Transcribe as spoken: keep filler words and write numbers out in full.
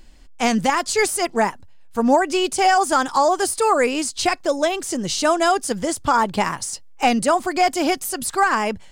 And that's your sit rep. For more details on all of the stories, check the links in the show notes of this podcast. And don't forget to hit subscribe